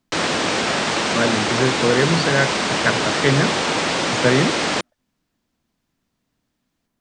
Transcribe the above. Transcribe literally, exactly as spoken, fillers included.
Vale, entonces podríamos ir a, a Cartagena, ¿está bien?